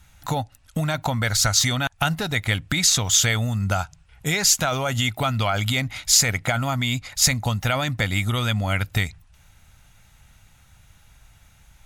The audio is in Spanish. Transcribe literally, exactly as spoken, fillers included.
una conversación antes de que el piso se hunda. He estado allí cuando alguien cercano a mí se encontraba en peligro de muerte.